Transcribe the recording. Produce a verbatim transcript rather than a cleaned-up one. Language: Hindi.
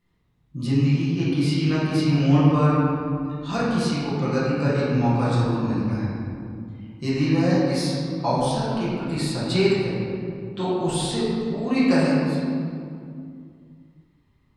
जिंदगी के किसी न किसी मोड़ पर हर किसी को प्रगति का एक मौका जरूर मिलता है। यदि वह इस अवसर के प्रति सचेत है तो उससे पूरी तरह